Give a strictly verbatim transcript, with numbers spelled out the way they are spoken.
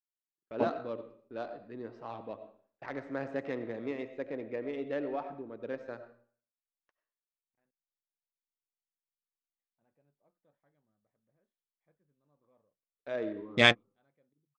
فلا برضه، لا الدنيا صعبة. في حاجة اسمها سكن جامعي، السكن الجامعي ده لوحده مدرسة. انا كانت اكتر حاجه ما بحبهاش حته ان انا اتغرب. يعني ايوه. انا كان بيجي